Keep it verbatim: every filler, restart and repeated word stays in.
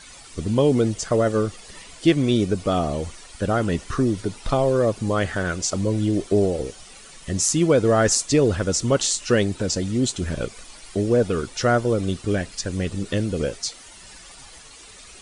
For the moment, however, give me the bow, that I may prove the power of my hands among you all, and see whether I still have as much strength as I used to have, or whether travel and neglect have made an end of it."